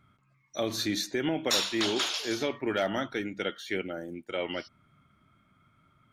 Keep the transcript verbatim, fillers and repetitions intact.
El sistema operatiu és el programa que interacciona entre el maquinari i el processor.